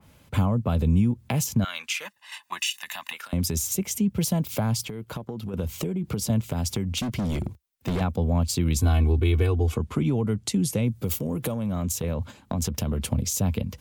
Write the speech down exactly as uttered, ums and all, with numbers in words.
powered by the new S nine chip, which the company claims is sixty percent faster, coupled with a thirty percent faster G P U. The Apple Watch Series nine will be available for pre-order Tuesday before going on sale on September twenty-second.